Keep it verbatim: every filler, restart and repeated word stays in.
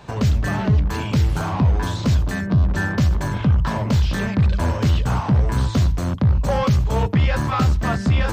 Und bald die Faust kommt, steckt euch aus und probiert, was passiert,